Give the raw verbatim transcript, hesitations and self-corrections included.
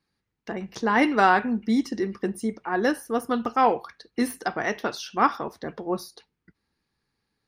Dein Kleinwagen bietet im Prinzip alles, was man braucht, ist aber etwas schwach auf der Brust.